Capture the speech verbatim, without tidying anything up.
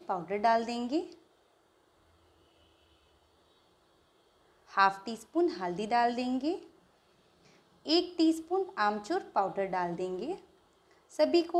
Powder डाल देंगे, half tea spoon हल्दी डाल देंगे, एक टीस्पून आमचूर पाउडर डाल देंगे। सभी को